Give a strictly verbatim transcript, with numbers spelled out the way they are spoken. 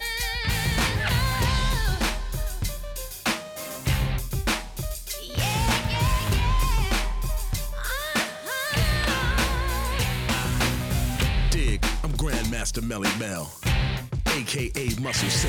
Grandmaster Melly Mel, aka Muscle